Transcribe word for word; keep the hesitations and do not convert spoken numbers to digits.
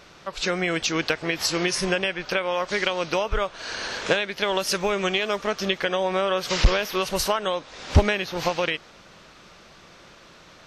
Kako ćemo mi ući u utakmicu? Mislim da ne bi trebalo, ako igramo dobro, da ne bi trebalo da se bojimo nijednog protivnika na ovom evropskom prvenstvu, da smo stvarno, po meni smo favoriti.